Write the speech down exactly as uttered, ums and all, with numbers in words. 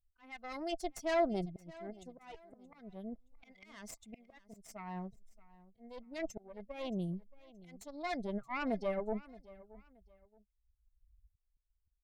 I have only to tell Midwinter to write from London and ask to be reconciled, and Midwinter would obey me, and to London Armadale will